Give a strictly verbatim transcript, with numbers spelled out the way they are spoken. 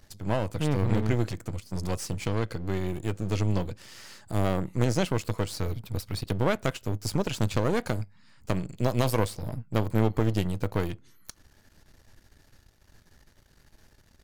мало, так что mm-hmm. мы привыкли к тому, что у нас двадцать семь человек, как бы это даже много. А, мне знаешь, вот что хочется тебя спросить. А бывает так, что вот ты смотришь на человека, там, на, на взрослого, да, вот на его поведение такой...